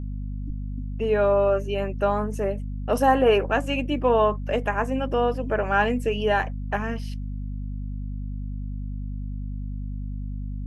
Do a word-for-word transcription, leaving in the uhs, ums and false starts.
Dios, y entonces, o sea, le digo así, tipo, estás haciendo todo súper mal enseguida. Ay,